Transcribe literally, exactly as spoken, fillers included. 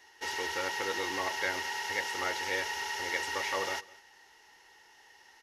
We'll uh, put a little mark down against the motor here and against the brush holder.